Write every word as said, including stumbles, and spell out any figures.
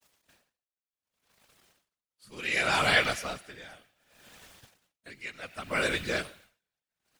சூரிய நாராயண சாஸ்திரியார் என்ன தமிழறிஞர்